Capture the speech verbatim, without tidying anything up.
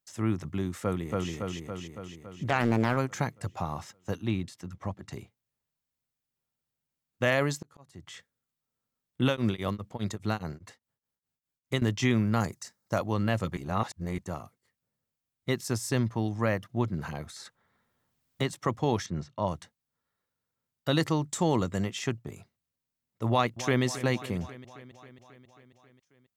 through the blue foliage, foliage, foliage, foliage, foliage, down the narrow tractor path that leads to the property. There is the cottage, lonely on the point of land, in the June night that will never be lastingly dark. It's a simple red wooden house, its proportions odd, a little taller than it should be. The white trim is flaking.